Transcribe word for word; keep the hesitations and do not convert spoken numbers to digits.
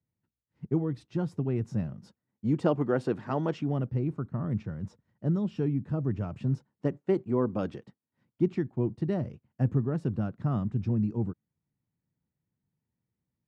It works just the way it sounds. You tell Progressive how much you want to pay for car insurance, and they'll show you coverage options that fit your budget. Get your quote today at Progressive dot com to join the over